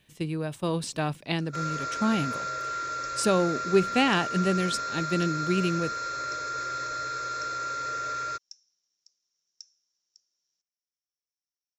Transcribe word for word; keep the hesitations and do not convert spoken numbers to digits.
the U F O stuff and the Bermuda Triangle. So with that, and then there's, I've been in reading with